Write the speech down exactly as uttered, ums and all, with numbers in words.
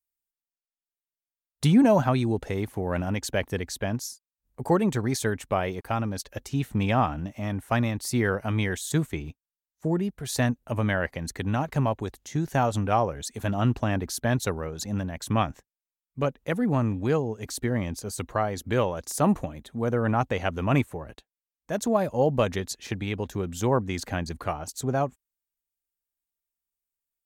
Do you know how you will pay for an unexpected expense? According to research by economist Atif Mian and financier Amir Sufi, forty percent of Americans could not come up with two thousand dollars if an unplanned expense arose in the next month. But everyone will experience a surprise bill at some point, whether or not they have the money for it. That's why all budgets should be able to absorb these kinds of costs without